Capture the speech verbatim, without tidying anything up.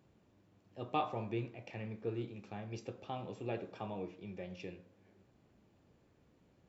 apart from being academically inclined Mister Pang also liked to come up with invention